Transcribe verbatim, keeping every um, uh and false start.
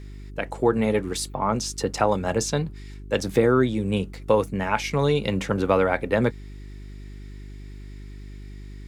that coordinated response to telemedicine that's very unique, both nationally in terms of other academic